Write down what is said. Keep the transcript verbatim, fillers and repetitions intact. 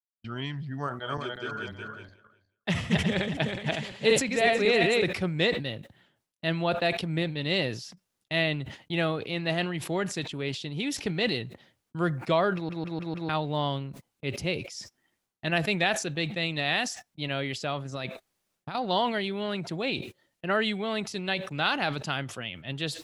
dreams. You weren't going to get there. It's exactly it. It's the commitment and what that commitment is. And, you know, in the Henry Ford situation, he was committed regardless of how long it takes. And I think that's the big thing to ask, you know, yourself is like, how long are you willing to wait? And are you willing to like not have a time frame and just